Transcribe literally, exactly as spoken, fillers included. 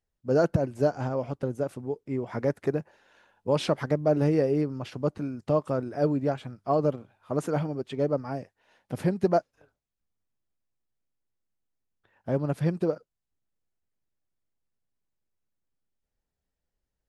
بدات الزقها واحط الزق في بقي وحاجات كده، واشرب حاجات بقى اللي هي ايه، مشروبات الطاقه القوي دي، عشان اقدر خلاص القهوه ما بقتش جايبه معايا. ففهمت بقى. ايوه، ما انا فهمت بقى.